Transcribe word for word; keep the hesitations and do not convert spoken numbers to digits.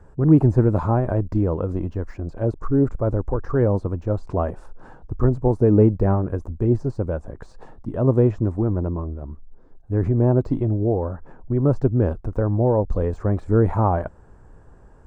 When we consider the high ideal of the Egyptians as proved by their portrayals of a just life, the principles they laid down as the basis of ethics, the elevation of women among them, their humanity in war, we must admit that their moral place ranks very high.